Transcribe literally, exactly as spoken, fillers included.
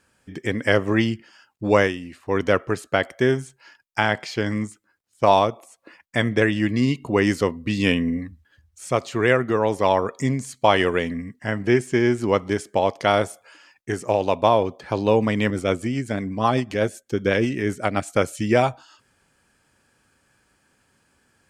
in every way for their perspectives, actions, thoughts, and their unique ways of being. Such rare girls are inspiring, and this is what this podcast is all about. Hello, my name is Aziz, and my guest today is Anastasia.